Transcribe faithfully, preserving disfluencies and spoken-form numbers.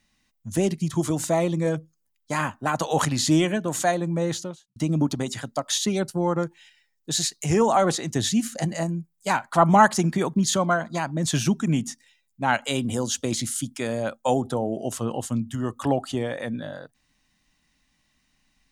weet ik niet hoeveel veilingen ja, laten organiseren door veilingmeesters. Dingen moeten een beetje getaxeerd worden. Dus het is heel arbeidsintensief. En, en ja, qua marketing kun je ook niet zomaar... Ja, mensen zoeken niet naar één heel specifieke auto of een, of een duur klokje. En uh,